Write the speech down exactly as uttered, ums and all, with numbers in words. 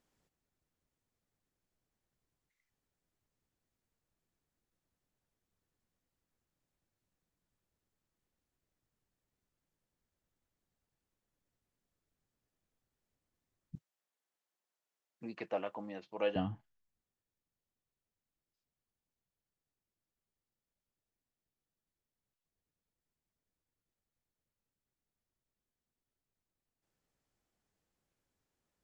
¿Y qué tal la comida es por allá?